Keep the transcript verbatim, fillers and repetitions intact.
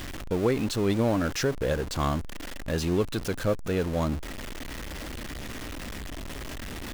But wait until we go on our trip, added Tom, as he looked at the cup they had won.